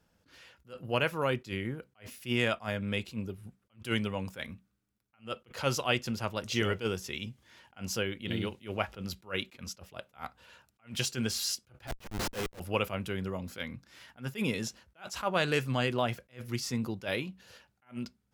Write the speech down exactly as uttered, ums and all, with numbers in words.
That whatever I do, I fear I am making the I'm doing the wrong thing, and that because items have like durability, and so you know mm. your your weapons break and stuff like that. I'm just in this perpetual state of what if I'm doing the wrong thing? And the thing is, that's how I live my life every single day. And